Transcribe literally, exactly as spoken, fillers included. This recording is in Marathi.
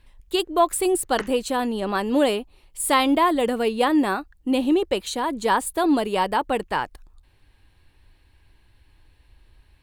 किकबॉक्सिंग स्पर्धेच्या नियमांमुळे सँडा लढवय्यांना नेहमीपेक्षा जास्त मर्यादा पडतात.